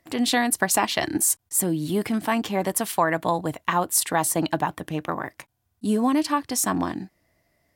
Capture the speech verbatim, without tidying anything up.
insurance for sessions, so you can find care that's affordable without stressing about the paperwork. You want to talk to someone